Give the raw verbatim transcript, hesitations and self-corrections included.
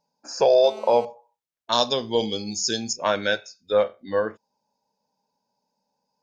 thought of other women since I met the merchant.